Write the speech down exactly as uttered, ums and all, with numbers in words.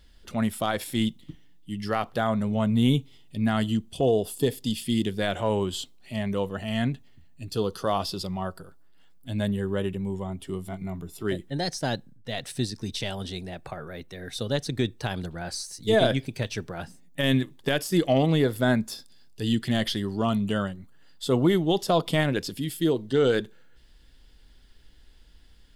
twenty-five feet, you drop down to one knee, and now you pull fifty feet of that hose hand over hand until it crosses a marker. And then you're ready to move on to event number three. And that's not that physically challenging, that part right there. So that's a good time to rest. You yeah. Can, you can catch your breath. And that's the only event that you can actually run during. So we will tell candidates, if you feel good,